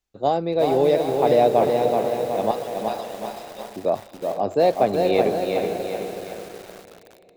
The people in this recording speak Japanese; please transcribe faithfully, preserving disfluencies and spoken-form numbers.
長雨がようやく晴れ上がる。山、山、山が鮮やかに見える。